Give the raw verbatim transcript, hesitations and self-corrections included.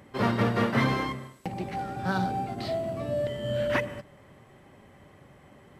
Heart.